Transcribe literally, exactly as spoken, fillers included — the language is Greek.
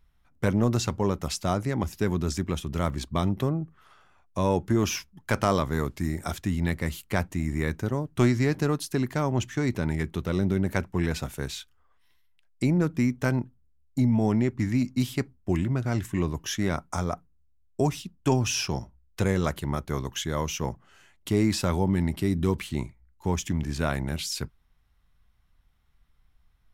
περνώντας από όλα τα στάδια, μαθητεύοντας δίπλα στον Travis Banton, ο οποίος κατάλαβε ότι αυτή η γυναίκα έχει κάτι ιδιαίτερο. Το ιδιαίτερο της τελικά όμως ποιο ήταν, γιατί το ταλέντο είναι κάτι πολύ ασαφές. Είναι ότι ήταν η μόνη, επειδή είχε πολύ μεγάλη φιλοδοξία, αλλά όχι τόσο τρέλα και ματαιοδοξία όσο και οι εισαγόμενοι και οι ντόπιοι costume designers.